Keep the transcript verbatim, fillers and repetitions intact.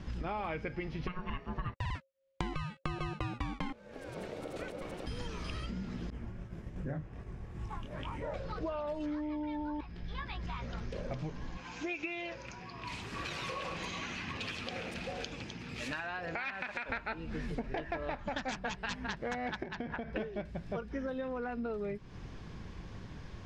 No, ese pinche ch... ¿Ya? ¡Wow! Yo me encargo. ¡Sigue! De nada, de nada. ¿Por qué salió volando, güey?